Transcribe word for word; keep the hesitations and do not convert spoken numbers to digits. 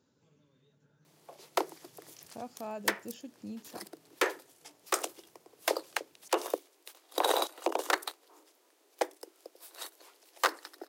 Ха-ха, да ты шутница.